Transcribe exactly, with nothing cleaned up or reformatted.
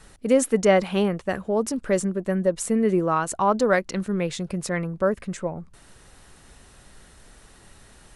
It is the dead hand that holds imprisoned within the obscenity laws all direct information concerning birth control.